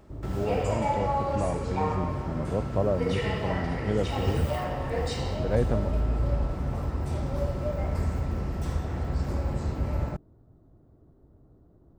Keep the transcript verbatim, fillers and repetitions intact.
هو الأنطة بتطلع وتنزل مرات، طالع ونازل طالع من كده شوية لغاية أما